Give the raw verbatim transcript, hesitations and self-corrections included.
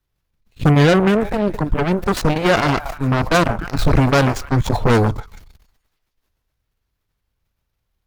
Generalmente el complemento salía a "matar" a sus rivales en su juego.